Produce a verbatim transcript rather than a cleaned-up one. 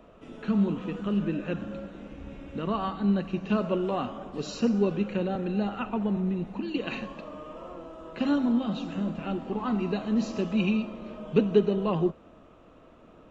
كمل في قلب العبد لرأى أن كتاب الله والسلوى بكلام الله أعظم من كل أحد. كلام الله سبحانه وتعالى القرآن إذا أنست به بدد الله